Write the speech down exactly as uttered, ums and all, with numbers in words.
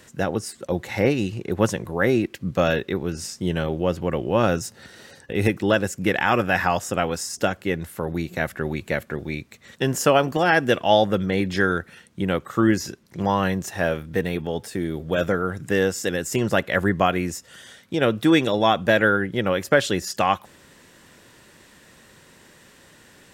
that was okay. It wasn't great, but it was, you know, was what it was. It let us get out of the house that I was stuck in for week after week after week. And so I'm glad that all the major, you know, cruise lines have been able to weather this. And it seems like everybody's, you know, doing a lot better, you know, especially stock